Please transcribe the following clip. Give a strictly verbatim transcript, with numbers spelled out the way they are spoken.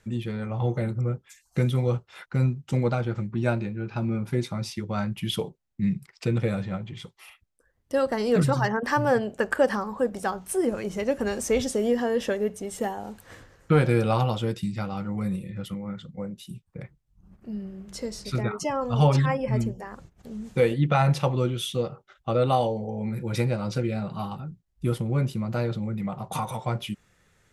地学的，然后我感觉他们跟中国跟中国大学很不一样的点，就是他们非常喜欢举手，嗯，真的非常喜欢举手。对，我感觉有时候好像他们的课堂会比较自由一些，就可能随时随地他的手就举起来了。对对，然后老师会停一下，然后就问你有什么问什么问题。对，嗯，确实是这样。感觉这样然后差异还挺嗯，大。嗯，对，一般差不多就是好的，那我我们我先讲到这边了啊，有什么问题吗？大家有什么问题吗？啊，夸夸夸举。